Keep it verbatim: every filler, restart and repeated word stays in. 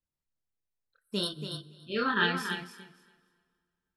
Sim, eu acho.